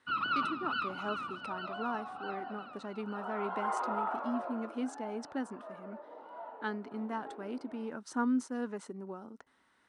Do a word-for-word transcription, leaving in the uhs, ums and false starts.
It would not be a healthy kind of life were it not that I do my very best to make the evening of his days pleasant for him, and in that way to be of some service in the world.